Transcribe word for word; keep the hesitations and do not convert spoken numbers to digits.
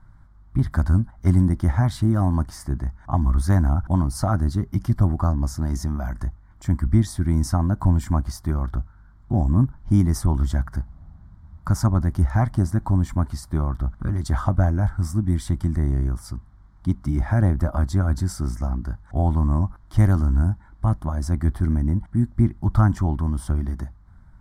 Bir kadın elindeki her şeyi almak istedi ama Rosena onun sadece iki tavuk almasına izin verdi. Çünkü bir sürü insanla konuşmak istiyordu. Bu onun hilesi olacaktı. Kasabadaki herkesle konuşmak istiyordu. Böylece haberler hızlı bir şekilde yayılsın. Gittiği her evde acı acı sızlandı. Oğlunu, Carol'ını Budweiser'a götürmenin büyük bir utanç olduğunu söyledi.